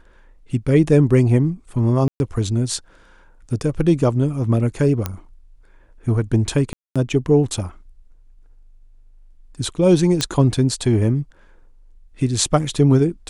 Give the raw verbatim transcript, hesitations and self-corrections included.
He bade them bring him from among the prisoners the deputy governor of Maracaibo, who had been taken at Gibraltar. Disclosing its contents to him, he dispatched him with it